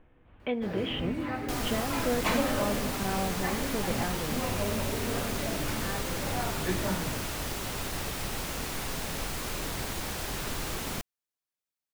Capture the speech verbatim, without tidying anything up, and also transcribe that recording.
In addition, gem birthing causes now a home for the elderly.